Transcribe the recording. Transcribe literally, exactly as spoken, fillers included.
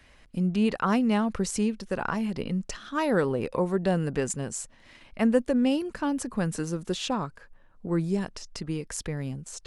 Indeed, I now perceived that I had entirely overdone the business, and that the main consequences of the shock were yet to be experienced.